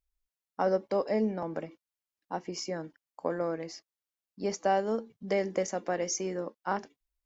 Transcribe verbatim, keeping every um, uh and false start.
Adoptó el nombre, afición, colores y estado del desaparecido Ad.